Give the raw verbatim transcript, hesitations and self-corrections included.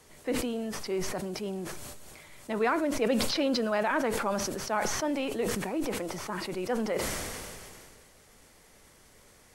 fifteens to seventeens. Now we are going to see a big change in the weather, as I promised at the start. Sunday looks very different to Saturday, doesn't it?